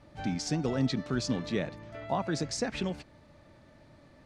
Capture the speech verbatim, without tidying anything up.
The single-engine personal jet offers exceptional